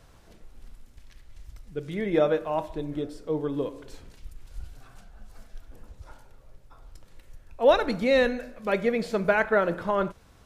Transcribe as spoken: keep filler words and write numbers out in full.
the beauty of it often gets overlooked. I want to begin by giving some background and context